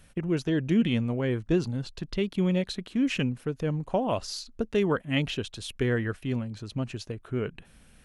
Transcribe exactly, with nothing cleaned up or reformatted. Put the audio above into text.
It was their duty in the way of business to take you in execution for them costs, but they were anxious to spare your feelings as much as they could.